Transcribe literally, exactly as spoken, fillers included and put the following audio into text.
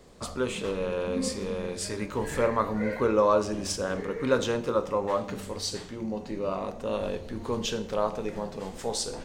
Splash eh, si, eh, si riconferma comunque l'oasi di sempre. Qui la gente la trovo anche forse più motivata e più concentrata di quanto non fosse.